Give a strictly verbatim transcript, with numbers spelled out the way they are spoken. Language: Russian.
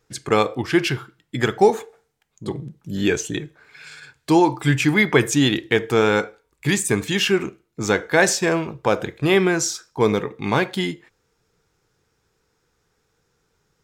про ушедших игроков, ну, если, то ключевые потери – это Кристиан Фишер, Зак Кассиан, Патрик Немес, Конор Маккей.